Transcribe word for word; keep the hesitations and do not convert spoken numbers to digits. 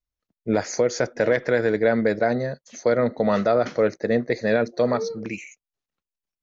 Las fuerzas terrestres de Gran Bretaña fueron comandadas por el teniente general Thomas Bligh.